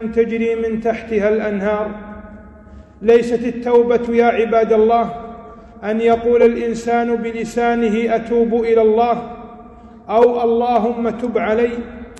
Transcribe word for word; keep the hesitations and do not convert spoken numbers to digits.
تجري من تحتها الأنهار. ليست التوبة يا عباد الله أن يقول الإنسان بلسانه أتوب إلى الله أو اللهم تب علي،